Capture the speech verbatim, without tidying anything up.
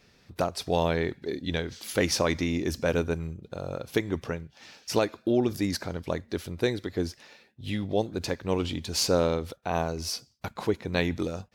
That's why, you know, Face I D is better than uh, fingerprint. It's like all of these kind of like different things, because you want the technology to serve as a quick enabler